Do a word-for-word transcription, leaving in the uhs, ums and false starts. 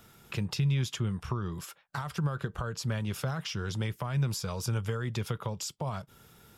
continues to improve, aftermarket parts manufacturers may find themselves in a very difficult spot.